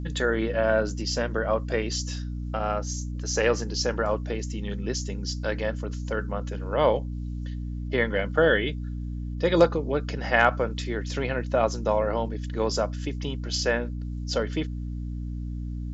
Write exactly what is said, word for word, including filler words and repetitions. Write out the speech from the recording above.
inventory as December outpaced, uh, the sales in December outpaced the new listings again for the third month in a row here in Grand Prairie. Take a look at what can happen to your three hundred thousand dollar home if it goes up fifteen percent, sorry, fifty